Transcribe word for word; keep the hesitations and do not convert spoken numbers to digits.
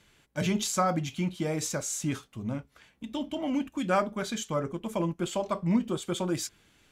a gente sabe de quem que é esse acerto, né? Então toma muito cuidado com essa história. O que eu tô falando, o pessoal tá muito, esse pessoal da esquerda